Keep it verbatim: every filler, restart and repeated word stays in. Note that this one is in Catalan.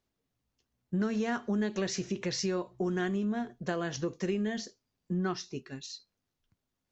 No hi ha una classificació unànime de les doctrines gnòstiques.